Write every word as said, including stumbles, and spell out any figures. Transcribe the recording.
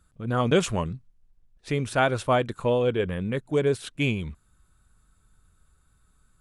But now this one seems satisfied to call it an iniquitous scheme.